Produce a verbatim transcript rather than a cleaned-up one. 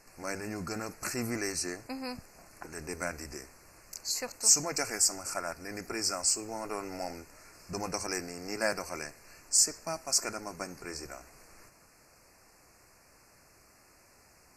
mooy nañu gën a privilégier le débat d'idées. surtout su ma joxee sama xalaat ne ni président su ma doon moom du ma doxalee nii nii lay doxalee c'est pas parce que dama bañ président